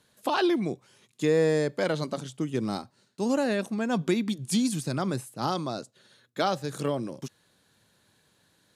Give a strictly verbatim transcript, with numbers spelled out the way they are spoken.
Φάλι μου. Και πέρασαν τα Χριστούγεννα. Τώρα έχουμε ένα baby Jesus ανάμεσά μας κάθε χρόνο.